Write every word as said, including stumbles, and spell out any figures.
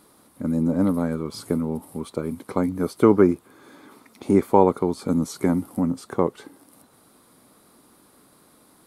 and then the inner layers of skin will, will stay clean. There'll still be hair follicles in the skin when it's cooked.